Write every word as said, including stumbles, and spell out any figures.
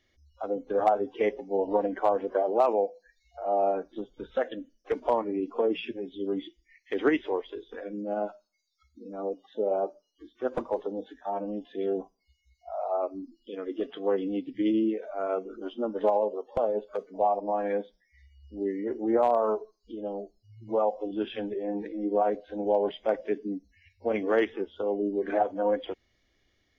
I think they're highly capable of running cars at that level. Uh, just the second component of the equation is his resources, and uh, you know it's uh, it's difficult in this economy to um, you know to get to where you need to be. Uh, there's numbers all over the place, but the bottom line is we we are you know well positioned in E-lights and well respected and winning races, so we would have no interest